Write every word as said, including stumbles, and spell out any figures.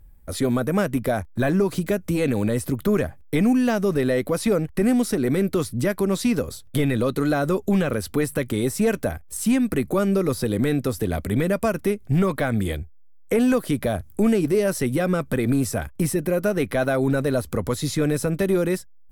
En la ecuación matemática, la lógica tiene una estructura. En un lado de la ecuación tenemos elementos ya conocidos y en el otro lado una respuesta que es cierta, siempre y cuando los elementos de la primera parte no cambien. En lógica, una idea se llama premisa y se trata de cada una de las proposiciones anteriores